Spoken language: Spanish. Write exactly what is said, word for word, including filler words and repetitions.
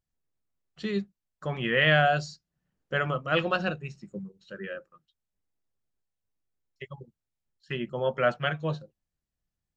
Sí, con ideas, pero ma- algo más artístico me gustaría de pronto. Sí, como, sí, como plasmar cosas.